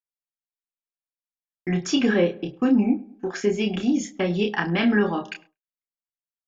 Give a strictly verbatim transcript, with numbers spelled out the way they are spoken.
Le Tigray est connu pour ses églises taillées à même le roc.